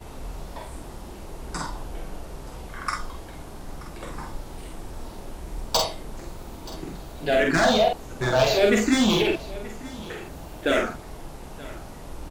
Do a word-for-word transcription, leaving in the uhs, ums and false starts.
Дорогая, собирайся быстрее. Так.